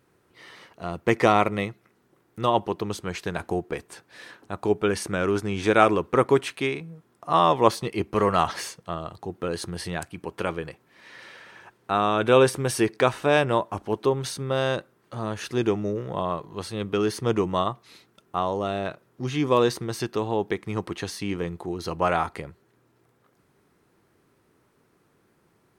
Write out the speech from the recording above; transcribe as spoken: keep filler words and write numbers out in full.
pekárny. No a potom jsme šli nakoupit. Nakoupili jsme různý žrádlo pro kočky a vlastně i pro nás. A koupili jsme si nějaký potraviny. A dali jsme si kafe, no a potom jsme šli domů a vlastně byli jsme doma, ale užívali jsme si toho pěkného počasí venku za barákem.